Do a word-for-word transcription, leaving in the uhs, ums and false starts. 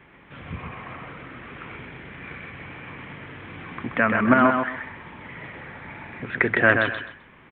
Down that mouth. It was a good touch.